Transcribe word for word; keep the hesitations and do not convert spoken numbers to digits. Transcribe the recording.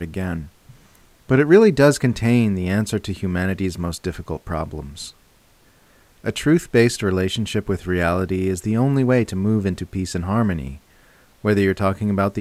again. But it really does contain the answer to humanity's most difficult problems. A truth-based relationship with reality is the only way to move into peace and harmony, whether you're talking about the